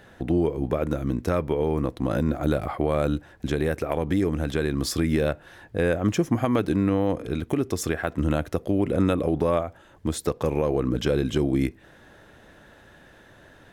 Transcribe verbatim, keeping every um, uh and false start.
موضوع وبعدنا عم نتابعه نطمئن على أحوال الجاليات العربية ومنها الجالية المصرية. عم نشوف محمد أنه كل التصريحات من هناك تقول أن الأوضاع مستقرة والمجال الجوي